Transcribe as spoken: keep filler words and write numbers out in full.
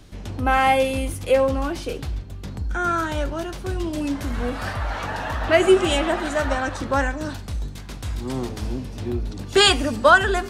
mas eu não achei. Ai, agora foi muito burro. Mas enfim, eu já fiz a vela aqui, bora lá. Oh, meu Deus. Pedro, bora levar